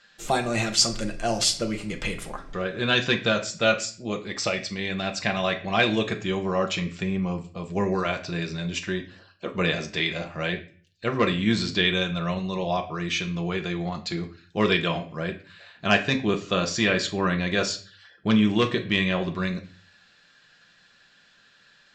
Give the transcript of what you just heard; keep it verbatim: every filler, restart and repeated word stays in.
finally have something else that we can get paid for. Right. And I think that's that's what excites me. And that's kind of like when I look at the overarching theme of, of where we're at today as an industry, everybody has data, right? Everybody uses data in their own little operation the way they want to, or they don't, right? And I think with uh, C I scoring, I guess when you look at being able to bring